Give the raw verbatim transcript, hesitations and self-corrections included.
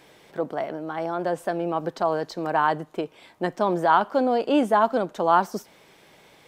problemima. I onda sam im obećala da ćemo raditi na tom zakonu i zakon o pčelarstvu.